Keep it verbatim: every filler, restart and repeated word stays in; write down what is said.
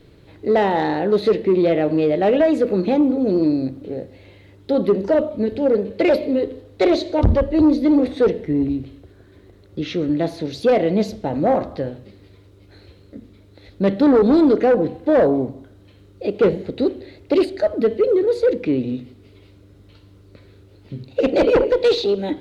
la, lo circulaire au mie de la glaise, cum hen un, tot din cap, mi torn tres, tres cap de penis de mult circul. Deci la sorcière n'est pas morte. Mais tout le monde qui a eu peur. Et que tout, tres cap de penis de mult circul. E ne-i pătășimă.